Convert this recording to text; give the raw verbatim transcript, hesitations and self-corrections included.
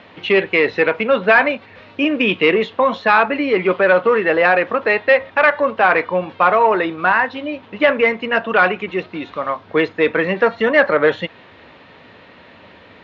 Ricerche Serafino Zani invita i responsabili e gli operatori delle aree protette a raccontare con parole e immagini gli ambienti naturali che gestiscono. Queste presentazioni attraverso